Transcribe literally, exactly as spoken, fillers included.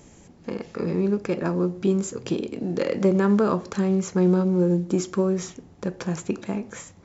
when we look at our bins okay the the number of times my mum will dispose the plastic bags